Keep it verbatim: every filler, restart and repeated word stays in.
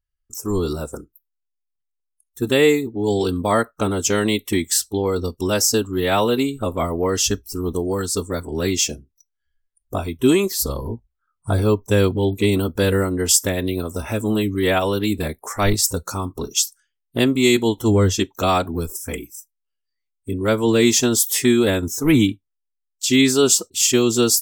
through eleven. Today, we'll embark on a journey to explore the blessed reality of our worship through the words of Revelation. By doing so, I hope that we'll gain a better understanding of the heavenly reality that Christ accomplished and be able to worship God with faith. In Revelations two and three, Jesus shows us